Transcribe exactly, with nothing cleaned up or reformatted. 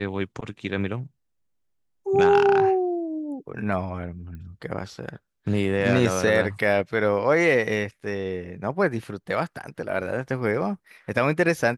Te voy por Kiramiro. Nah, Uh, no, hermano, ¿qué va a ser? ni idea, Ni la verdad. cerca, pero oye, este, no, pues disfruté bastante, la verdad, de este juego. Está muy interesante.